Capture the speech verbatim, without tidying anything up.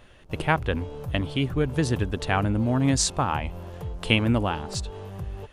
The captain, and he who had visited the town in the morning as spy, came in the last.